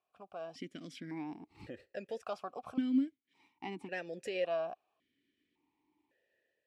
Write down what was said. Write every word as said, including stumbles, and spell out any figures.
knoppen zitten als er uh, een podcast wordt opgenomen. En het daarna monteren.